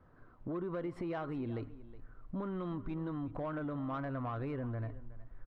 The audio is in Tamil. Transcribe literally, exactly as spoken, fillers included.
ஒரு வரிசையாக இல்லை, முன்னும் பின்னும் கோணலும் மாணலுமாக இருந்தன.